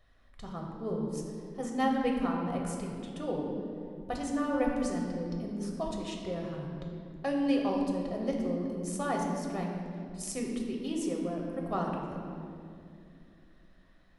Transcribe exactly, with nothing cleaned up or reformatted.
To hunt wolves has never become extinct at all, but is now represented in the Scottish deerhound, only altered a little in size and strength to suit the easier work required of them.